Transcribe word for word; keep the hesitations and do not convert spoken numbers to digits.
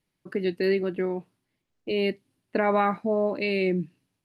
Lo que yo te digo, yo eh, trabajo. Eh,